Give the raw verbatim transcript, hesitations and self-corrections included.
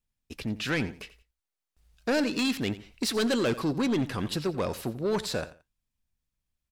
He can drink. Early evening is when the local women come to the well for water.